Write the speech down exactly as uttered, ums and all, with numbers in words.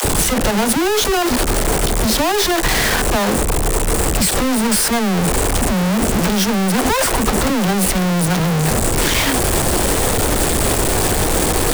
это возможно, я же использую свою врожденную закваску, которую я сделала заранее.